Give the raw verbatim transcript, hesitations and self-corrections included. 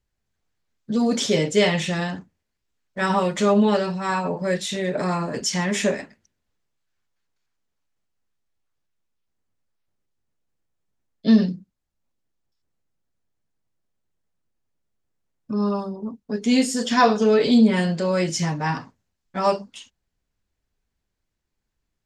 撸铁健身，然后周末的话我会去呃潜水。嗯嗯，我第一次差不多一年多以前吧，然后